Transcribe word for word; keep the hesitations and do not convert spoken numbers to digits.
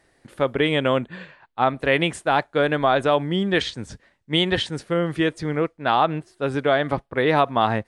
verbringen und am Trainingstag gönnen wir also auch mindestens, mindestens fünfundvierzig Minuten abends, dass ich da einfach Prähab mache.